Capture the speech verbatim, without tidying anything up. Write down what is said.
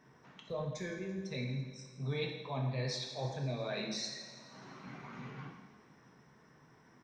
From trivial things, great contests often arise.